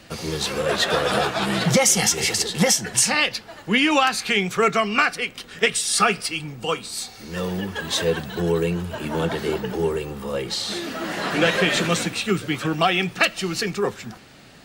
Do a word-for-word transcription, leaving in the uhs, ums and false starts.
Yes, yes, yes. Listen. Ted, were you asking for a dramatic, exciting voice? No, he said boring. He wanted a boring voice. In that case, you must excuse me for my impetuous interruption.